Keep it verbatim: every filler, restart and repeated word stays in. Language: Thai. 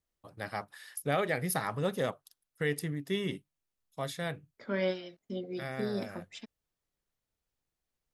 นะครับแล้วอย่างที่สามมันก็เกี่ยวกับ creativity caution อ่ creativity า option